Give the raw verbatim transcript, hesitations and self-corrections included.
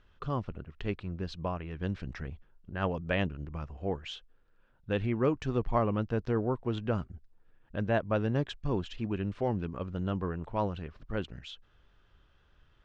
confident of taking this body of infantry, now abandoned by the horse, that he wrote to the Parliament that their work was done, and that by the next post he would inform them of the number and quality of the prisoners.